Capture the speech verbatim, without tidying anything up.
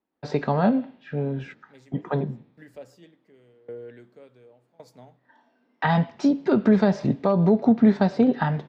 C'est quand même. Je, je... Mais j'imagine que c'est plus facile que euh, le code en France, non? Un petit peu plus facile, pas beaucoup plus facile, un